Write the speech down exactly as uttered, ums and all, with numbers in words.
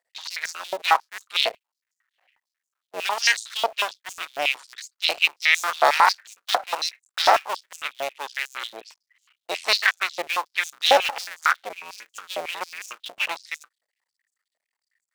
chega-se num lugar qualquer. Não é só para os pedagogos, tem que ter uma prática para poder ficar com os pedagogos verdadeiro. E você já percebeu que o dele é um fato muito, muito parecido